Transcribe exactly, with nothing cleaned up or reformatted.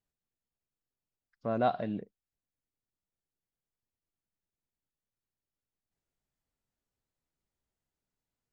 فلا ال...